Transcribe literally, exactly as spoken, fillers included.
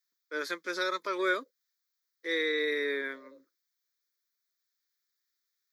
pero siempre se agarran para el huevo. Eh,